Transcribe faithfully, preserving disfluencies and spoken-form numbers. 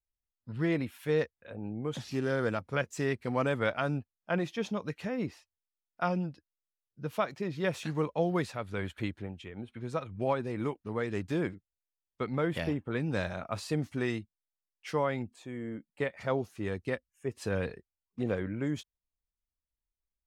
really fit and muscular and athletic and whatever. And, and it's just not the case. And the fact is, yes, you will always have those people in gyms because that's why they look the way they do. But most yeah. people in there are simply trying to get healthier, get fitter, you know, lose